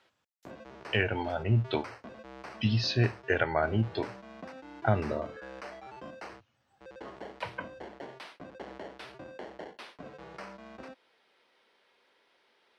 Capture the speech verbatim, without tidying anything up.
Hermanito, dice hermanito, anda.